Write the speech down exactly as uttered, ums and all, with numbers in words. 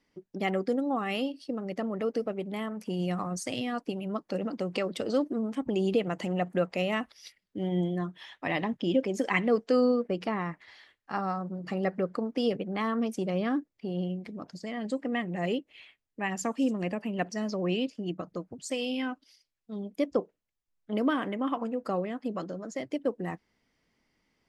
Nhà đầu tư nước ngoài ấy, khi mà người ta muốn đầu tư vào Việt Nam thì họ sẽ tìm đến bọn tớ để bọn tớ kiểu trợ giúp ừm, pháp lý để mà thành lập được cái à, ừm, gọi là đăng ký được cái dự án đầu tư với cả ờ, thành lập được công ty ở Việt Nam hay gì đấy á, thì bọn tớ sẽ là giúp cái mảng đấy. Và sau khi mà người ta thành lập ra rồi ấy, thì bọn tớ cũng sẽ ừm, tiếp tục, nếu mà nếu mà họ có nhu cầu nhá thì bọn tớ vẫn sẽ tiếp tục là